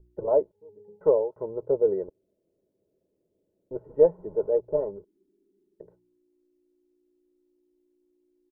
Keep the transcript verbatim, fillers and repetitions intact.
The lights will be controlled from the pavilion. It was suggested that they came